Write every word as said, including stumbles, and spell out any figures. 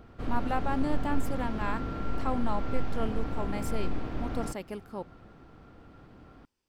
माब्लाबानो दानसोरांआ टाउनाव पेट्रल लुफावनायसै मटर साइखेलखौ।